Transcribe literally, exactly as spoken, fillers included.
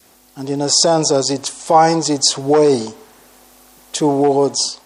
And in a sense, as it finds its way towards